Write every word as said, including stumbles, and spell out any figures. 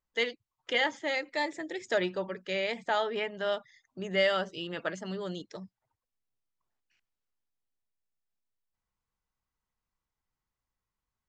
¿Te queda cerca del centro histórico? Porque he estado viendo videos y me parece muy bonito.